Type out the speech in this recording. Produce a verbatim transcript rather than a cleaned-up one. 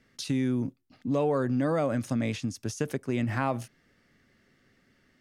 to lower neuroinflammation specifically and have